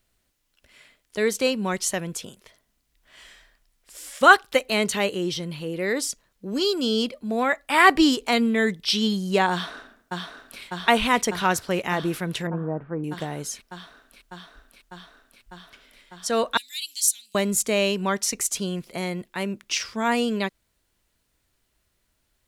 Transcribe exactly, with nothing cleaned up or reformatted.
Thursday, March seventeenth. Fuck the anti-Asian haters. We need more Abby energy. Uh, uh, I had to uh, cosplay Abby uh, from Turning Red for you guys. Uh, uh, uh, uh, uh, so I'm writing this on Wednesday, March sixteenth, and I'm trying not